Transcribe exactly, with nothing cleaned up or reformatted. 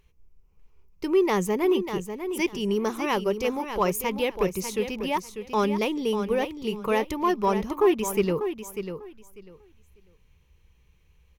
তুমি নাজানা নেকি যে তিনি মাহৰ আগতে মোক পইচা দিয়াৰ প্ৰতিশ্ৰুতি দিয়া অনলাইন লিংকবোৰত ক্লিক কৰাটো মই বন্ধ কৰি দিছিলোঁ?